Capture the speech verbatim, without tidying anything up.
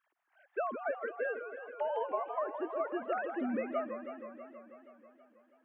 All of our parts are designed to make us